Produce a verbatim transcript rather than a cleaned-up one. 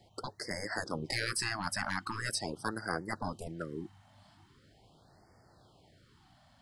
屋企係同家姐或者阿哥一齊分享一部電腦。